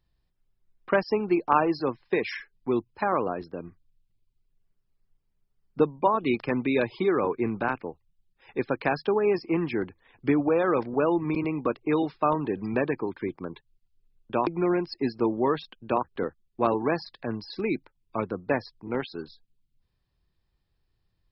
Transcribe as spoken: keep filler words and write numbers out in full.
Pressing the eyes of fish will paralyze them. The body can be a hero in battle. If a castaway is injured, beware of well-meaning but ill-founded medical treatment. Ignorance is the worst doctor, while rest and sleep are the best nurses.